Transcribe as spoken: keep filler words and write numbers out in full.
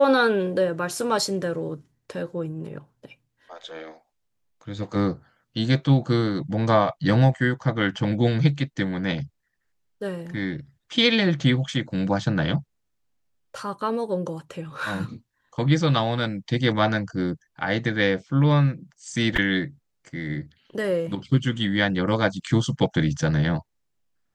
저는 네, 말씀하신 대로 되고 있네요. 네. 맞아요. 그래서 그 이게 또 그 뭔가 영어 교육학을 전공했기 때문에 네. 그 피엘엘디 혹시 공부하셨나요? 다 까먹은 것 같아요. 어, 거기서 나오는 되게 많은 그 아이들의 플루언시를 그 네. 높여주기 위한 여러 가지 교수법들이 있잖아요.